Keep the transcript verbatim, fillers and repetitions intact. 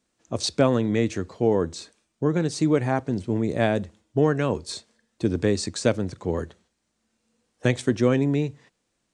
of spelling major chords, we're going to see what happens when we add more notes to the basic seventh chord. Thanks for joining me.